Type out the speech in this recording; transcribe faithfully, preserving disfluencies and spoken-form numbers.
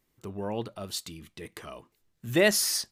The World of Steve Ditko. This